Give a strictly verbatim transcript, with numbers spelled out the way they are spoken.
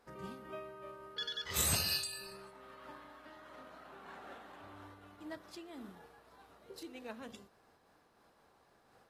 Inapchingan. Chiningahan.